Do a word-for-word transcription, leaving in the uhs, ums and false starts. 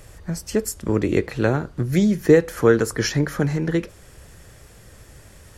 Erst jetzt wurde ihr klar, wie wertvoll das Geschenk von Henrik